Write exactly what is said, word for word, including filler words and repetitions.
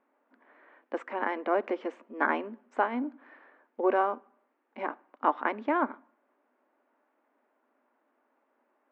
Das kann ein deutliches Nein sein oder ja, auch ein Ja.